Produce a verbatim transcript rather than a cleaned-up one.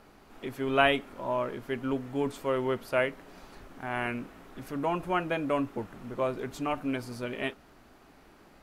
if you like or if it look good for a website, and if you don't want, then don't put, because it's not necessary.